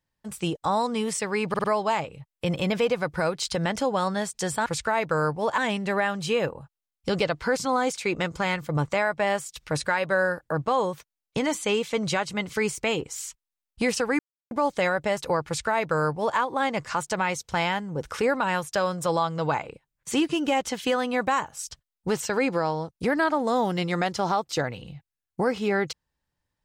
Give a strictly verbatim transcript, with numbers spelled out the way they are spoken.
the all-new Cerebral Way, an innovative approach to mental wellness designed prescriber will find around you. You'll get a personalized treatment plan from a therapist, prescriber, or both in a safe and judgment-free space. Your Cerebral therapist or prescriber will outline a customized plan with clear milestones along the way, so you can get to feeling your best. With Cerebral, you're not alone in your mental health journey. We're here to